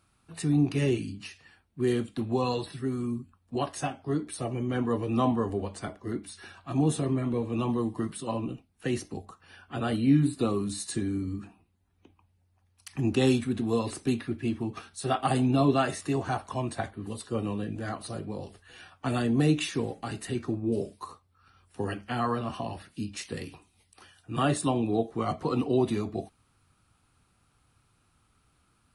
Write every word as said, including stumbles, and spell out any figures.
to engage with the world through WhatsApp groups. I'm a member of a number of WhatsApp groups. I'm also a member of a number of groups on Facebook, and I use those to engage with the world, speak with people, so that I know that I still have contact with what's going on in the outside world. And I make sure I take a walk for an hour and a half each day. A nice long walk where I put an audio book